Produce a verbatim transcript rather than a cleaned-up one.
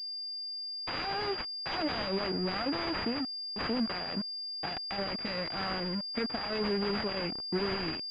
I don't know, like, Rhonda, she's, she's bad. I, I like her. Um, her powers are just, like, really